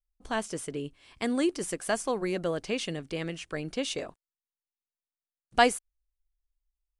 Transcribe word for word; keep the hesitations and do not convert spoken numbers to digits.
plasticity and lead to successful rehabilitation of damaged brain tissue. By